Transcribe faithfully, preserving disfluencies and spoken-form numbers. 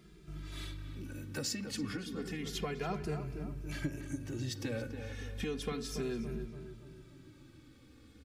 Das sind zum Schluss natürlich zwei Daten. Das ist der vierundzwanzigste